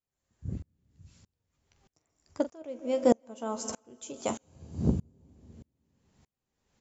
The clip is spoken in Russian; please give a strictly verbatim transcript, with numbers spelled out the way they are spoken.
который бегает пожалуйста включите